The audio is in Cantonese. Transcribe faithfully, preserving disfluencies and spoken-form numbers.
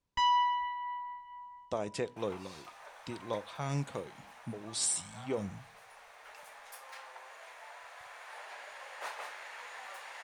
大隻騾騾跌落坑渠冇屎用